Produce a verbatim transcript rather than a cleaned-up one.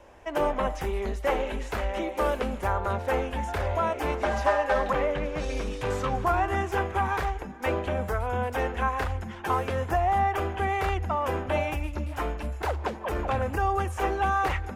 And all my tears, they keep running down my face. Why did you turn away? So why does your pride make you run and hide? Are you letting great on me? But I know it's a lie.